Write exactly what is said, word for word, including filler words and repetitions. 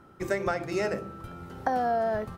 you think might be in it? Uh,